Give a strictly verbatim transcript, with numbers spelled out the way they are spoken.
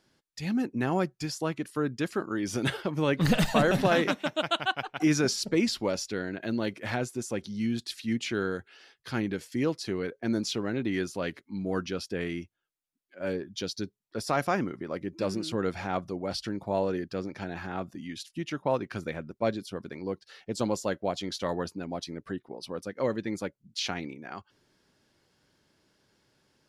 damn it, now I dislike it for a different reason. I'm like, Firefly is a space Western and like has this like used future kind of feel to it. And then Serenity is like more just a, uh, just a, a sci-fi movie. Like it doesn't mm-hmm. sort of have the Western quality. It doesn't kind of have the used future quality because they had the budget. So everything looked, it's almost like watching Star Wars and then watching the prequels where it's like, oh, everything's like shiny now.